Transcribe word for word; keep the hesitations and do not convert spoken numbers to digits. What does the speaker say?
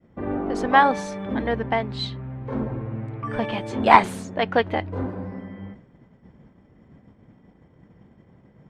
There's a mouse under the bench. Click it. Yes! I clicked it.